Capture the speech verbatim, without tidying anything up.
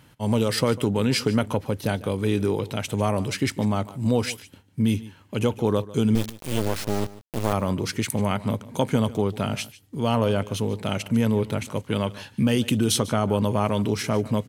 a magyar sajtóban is, hogy megkaphatják a védőoltást a várandós kismamák. Most mi a gyakorlat, ön mit javasol a várandós kismamáknak? Kapjanak oltást, vállalják az oltást, milyen oltást kapjanak, melyik időszakában a várandóságuknak,